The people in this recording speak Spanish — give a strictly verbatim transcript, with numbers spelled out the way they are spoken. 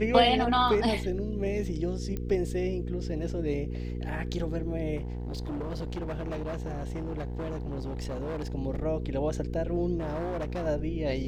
iba bueno, a no. apenas en un mes y yo sí pensé incluso en eso de, ah, quiero verme musculoso, quiero bajar la grasa haciendo la cuerda como los boxeadores, como Rocky, lo voy a saltar una hora cada día y